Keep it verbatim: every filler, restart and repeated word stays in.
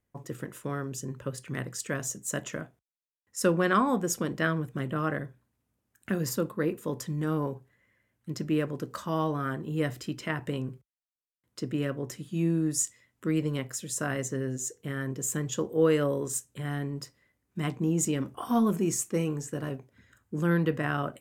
different forms and post-traumatic stress, et cetera. So when all of this went down with my daughter, I was so grateful to know and to be able to call on E F T tapping, to be able to use breathing exercises and essential oils and magnesium, all of these things that I've learned about